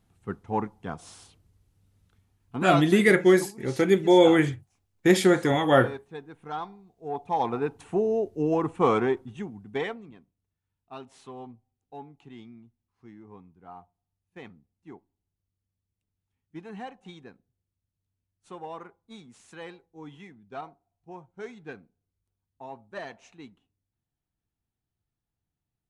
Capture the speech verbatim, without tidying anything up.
förtorkas. Han Não, me liga depois, eu tô de boa hoje. Fechou então, aguardo. Trädde fram och talade två år före jordbävningen. Alltså omkring sjuhundrafemtio. Vid den här tiden så var Israel och Juda på höjden av världslig